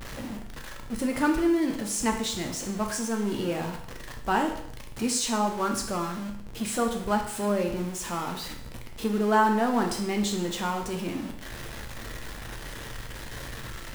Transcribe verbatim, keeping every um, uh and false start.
With an accompaniment of snappishness and boxes on the ear, but, this child once gone, he felt a black void in his heart. He would allow no one to mention the child to him.